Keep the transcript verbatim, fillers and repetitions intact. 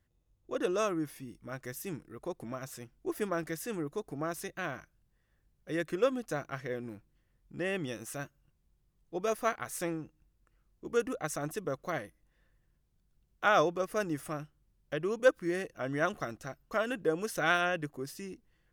Wo de lorry fi Mankasim rekɔ Kumasi. Wo fi Mankasim rekɔ Kumasi a ɛyɛ kilomita ahanu na mmiɛnsa. Wo bɛfa Asen. Wo bedu Asante Bekwai a wo bɛfa nifa. Ɛde wo bepue Anwea Nkwanta. Kwan no da mu saa de kosi